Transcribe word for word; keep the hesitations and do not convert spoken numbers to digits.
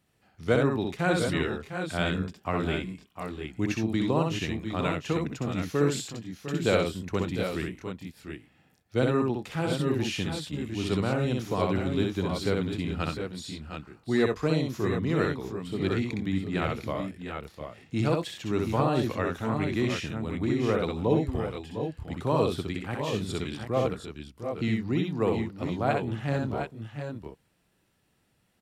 Venerable Casimir and Our Lady, which will be launching on October twenty-first, two thousand twenty-three. Venerable Casimir Wyszynski was a Marian father who lived in the seventeen hundreds. We are praying for a miracle so that he can be beatified. He helped to revive our congregation when we were at a low point because of the actions of his brother. He rewrote a Latin handbook